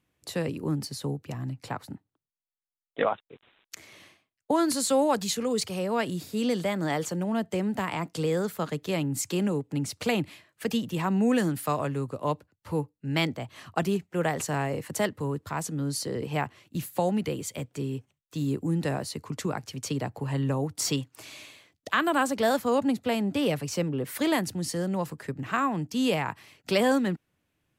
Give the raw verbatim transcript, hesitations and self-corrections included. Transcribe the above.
Tør i Odense Zoo, Bjarne Clausen. Det var det. Odense Zoo og de zoologiske haver i hele landet er altså nogle af dem, der er glade for regeringens genåbningsplan, fordi de har muligheden for at lukke op på mandag. Og det blev der altså fortalt på et pressemøde her i formiddags, at de udendørs kulturaktiviteter kunne have lov til. Andre, der er så glade for åbningsplanen, det er for eksempel Frilandsmuseet nord for København. De er glade, men